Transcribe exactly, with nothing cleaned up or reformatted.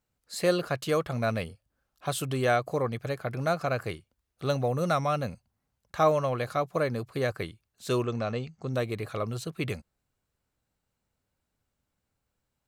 Cell खाथियाव थांनानै, हासुदैया खर'निफ्राय खारदोंना खाराखै, लोंबावनो नामा नों, टाउनाव लेखा फरायनो फैयाखै जौ लोंनानै गुन्दागिरि खालामनोसो फैदों?